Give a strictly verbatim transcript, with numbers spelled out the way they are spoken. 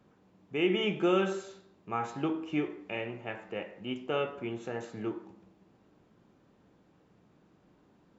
baby girls must look cute and have that little princess look